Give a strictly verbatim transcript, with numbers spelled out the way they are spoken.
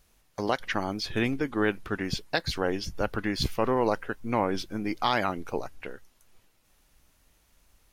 Electrons hitting the grid produce X-rays that produce photoelectric noise in the ion collector.